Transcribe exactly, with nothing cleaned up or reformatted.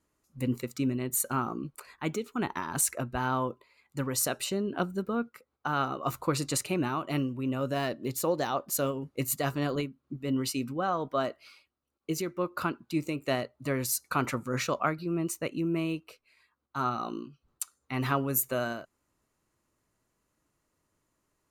been fifty minutes. Um, I did want to ask about the reception of the book. Uh, of course, it just came out, and we know that it's sold out, so it's definitely been received well. But is your book? Con- do you think that there's controversial arguments that you make? Um, and how was the